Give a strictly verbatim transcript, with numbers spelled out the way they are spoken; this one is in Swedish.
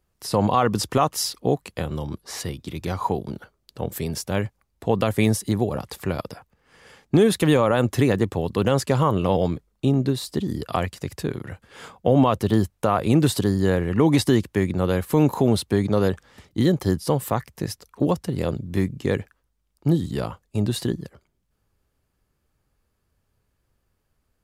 som arbetsplats och en om segregation. De finns där. Poddar finns i vårat flöde. Nu ska vi göra en tredje podd och den ska handla om industriarkitektur. Om att rita industrier, logistikbyggnader, funktionsbyggnader i en tid som faktiskt återigen bygger nya industrier.